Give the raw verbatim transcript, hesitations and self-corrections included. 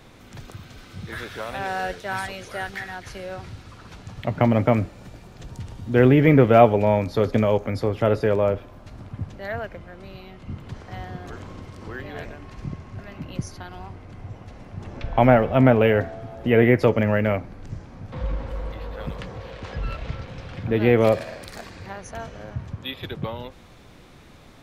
Is it Johnny? Uh, Johnny's down here now too. I'm coming, I'm coming. They're leaving the valve alone, so it's gonna open, so try to stay alive. They're looking for me. And where are you at? I'm in East Tunnel. I'm at, I'm at layer. Yeah, the gate's opening right now. East Tunnel. They gave up. Pass out though. Do you see the bones?